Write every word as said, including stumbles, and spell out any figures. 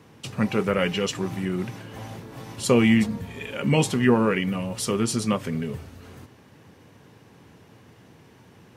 printer that I just reviewed. So you, most of you already know, so this is nothing new.